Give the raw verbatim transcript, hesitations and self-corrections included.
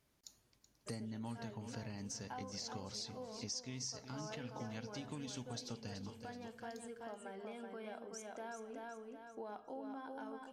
Tenne molte conferenze e discorsi e scrisse anche alcuni articoli su questo tema.